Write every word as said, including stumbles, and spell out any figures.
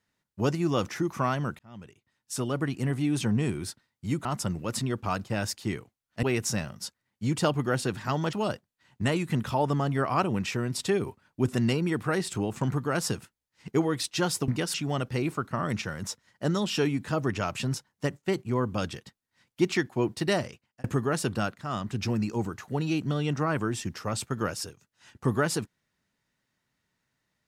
Whether you love true crime or comedy, celebrity interviews or news, you got on what's in your podcast queue. And the way it sounds, you tell Progressive how much what. Now you can call them on your auto insurance too with the Name Your Price tool from Progressive. It works just the way you want to pay for car insurance, and they'll show you coverage options that fit your budget. Get your quote today at Progressive dot com to join the over twenty-eight million drivers who trust Progressive. Progressive.